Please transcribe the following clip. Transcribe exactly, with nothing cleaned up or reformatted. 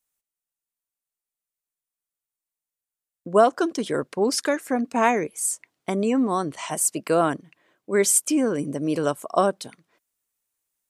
Welcome to your postcard from Paris. A new month has begun. We're still in the middle of autumn.